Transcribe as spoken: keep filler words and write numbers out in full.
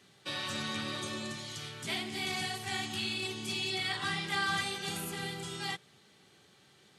Denn er vergibt dir all deine Sünden.